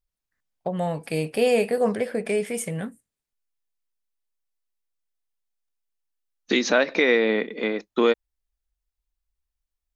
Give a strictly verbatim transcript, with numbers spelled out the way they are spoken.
Como que qué, qué complejo y qué difícil, ¿no? Sí, sabes que eh, estuve